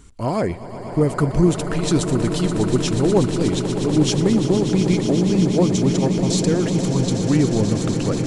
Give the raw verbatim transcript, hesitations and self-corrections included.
I, who have composed pieces for the keyboard which no one plays, but which may well be the only ones which our posterity finds agreeable enough to play.